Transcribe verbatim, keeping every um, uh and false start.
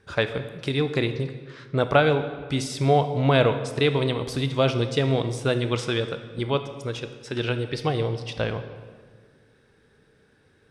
Хайфы. Кирилл Каретник направил письмо мэру с требованием обсудить важную тему на заседании горсовета. И вот, значит, содержание письма, я вам зачитаю его.